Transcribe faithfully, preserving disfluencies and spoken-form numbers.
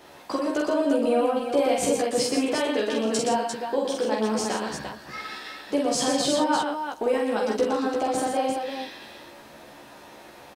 こういうところに身を置いて生活してみたいという気持ちが大きくなりました。でも最初は親にはとても反対され、